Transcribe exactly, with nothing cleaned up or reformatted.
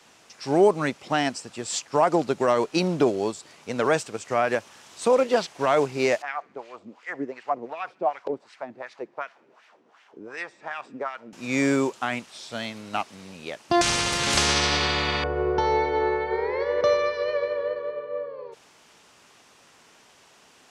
extraordinary plants that just struggle to grow indoors in the rest of Australia sort of just grow here outdoors, and everything is wonderful. Lifestyle, of course, is fantastic, but this house and garden, you ain't seen nothing yet.